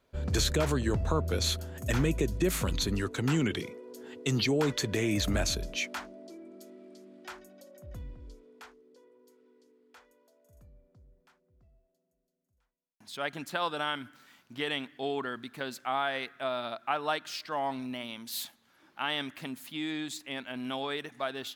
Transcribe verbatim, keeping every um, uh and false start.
discover your purpose, and make a difference in your community. Enjoy today's message. So I can tell that I'm getting older because I uh, I like strong names. I am confused and annoyed by this